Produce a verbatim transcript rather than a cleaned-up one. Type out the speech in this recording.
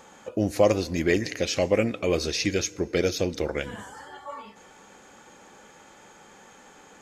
Un fort desnivell que s'obren a les eixides properes al torrent.